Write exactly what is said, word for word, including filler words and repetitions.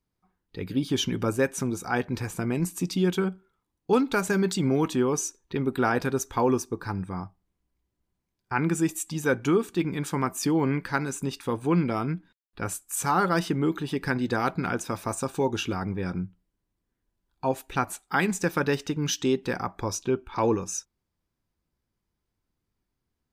der griechischen Übersetzung des Alten Testaments zitierte und dass er mit Timotheus, dem Begleiter des Paulus, bekannt war. Angesichts dieser dürftigen Informationen kann es nicht verwundern, dass zahlreiche mögliche Kandidaten als Verfasser vorgeschlagen werden. Auf Platz eins der Verdächtigen steht der Apostel Paulus.